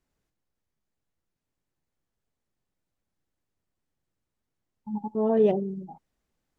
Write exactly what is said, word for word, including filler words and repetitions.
Oh ya.